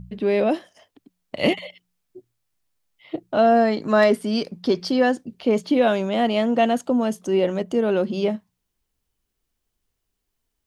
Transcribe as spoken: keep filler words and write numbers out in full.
llueva. Ay, mae, sí, qué chivas, qué chiva. A mí me darían ganas como de estudiar meteorología.